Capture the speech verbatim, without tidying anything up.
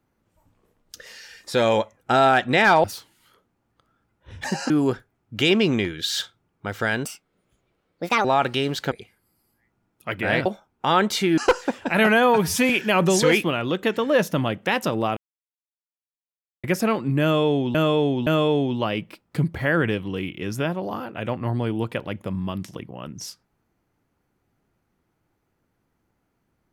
So uh, now to gaming news, my friend. We've got a lot of games coming. Again? Right? On to... I don't know. See, now the Sweet. list, when I look at the list, I'm like, that's a lot. I guess I don't know, no, no, like, comparatively, is that a lot? I don't normally look at, like, the monthly ones.